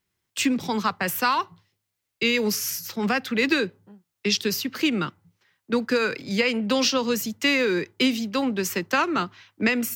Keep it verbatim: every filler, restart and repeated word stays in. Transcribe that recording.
tu me prendras pas ça et on s'en va tous les deux et je te supprime. Donc, il euh, y a une dangerosité euh, évidente de cet homme, même